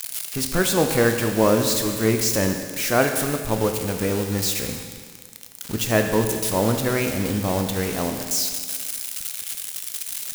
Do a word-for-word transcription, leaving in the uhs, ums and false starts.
His personal character was, to a great extent, shrouded from the public in a veil of mystery, which had both its voluntary and involuntary elements.